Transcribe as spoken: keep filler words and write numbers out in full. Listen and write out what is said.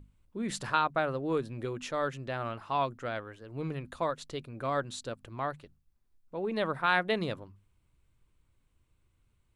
We used to hop out of the woods and go charging down on hog drivers and women in carts taking garden stuff to market, but we never hived any of them.